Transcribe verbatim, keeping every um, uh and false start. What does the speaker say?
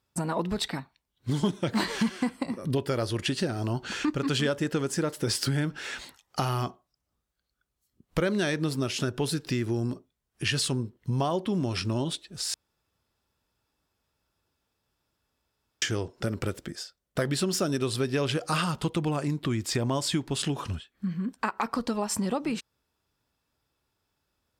na odbočka. No, tak, doteraz určite áno, pretože ja tieto veci rád testujem a pre mňa jednoznačné pozitívum, že som mal tú možnosť ten predpis. Tak by som sa nedozvedel, že aha, toto bola intuícia, mal si ju posluchnúť. Uh-huh. A ako to vlastne robíš?